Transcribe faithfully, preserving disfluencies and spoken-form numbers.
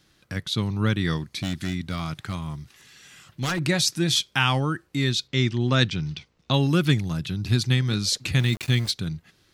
X Zone Radio T V dot com. My guest this hour is a legend, a living legend. His name is Kenny Kingston.